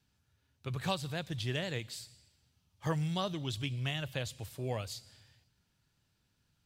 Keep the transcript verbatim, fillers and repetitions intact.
But because of epigenetics, her mother was being manifest before us.